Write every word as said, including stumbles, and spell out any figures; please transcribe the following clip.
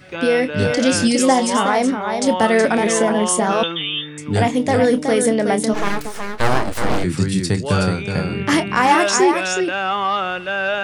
Beer yeah. to just use that time to better understand themselves. Yeah. And I think that really plays into mental health. Did you take the... I, I actually... I actually